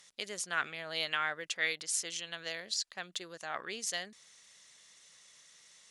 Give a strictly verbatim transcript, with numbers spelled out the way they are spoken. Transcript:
It is not merely an arbitrary decision of theirs, come to without reason.